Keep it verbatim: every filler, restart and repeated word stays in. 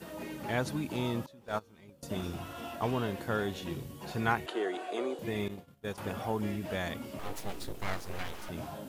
As we end two thousand eighteen, I want to encourage you to not carry anything that's been holding you back from two thousand nineteen.